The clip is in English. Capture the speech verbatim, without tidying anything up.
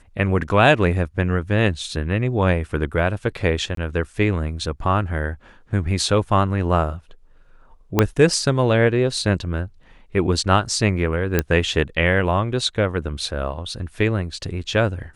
and would gladly have been revenged in any way for the gratification of their feelings upon her whom he so fondly loved. With this similarity of sentiment, it was not singular that they should ere long discover themselves and feelings to each other.